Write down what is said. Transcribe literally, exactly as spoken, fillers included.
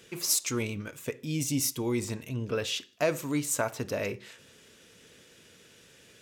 Stream for Easy Stories in English every Saturday.